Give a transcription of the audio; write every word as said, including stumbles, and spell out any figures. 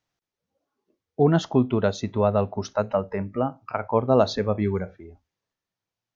Una escultura situada al costat del temple recorda la seva biografia.